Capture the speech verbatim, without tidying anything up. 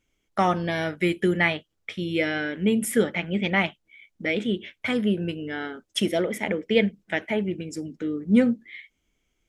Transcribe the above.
Còn ờ, về từ này thì ờ, nên sửa thành như thế này. Đấy thì thay vì mình ờ, chỉ ra lỗi sai đầu tiên, và thay vì mình dùng từ nhưng,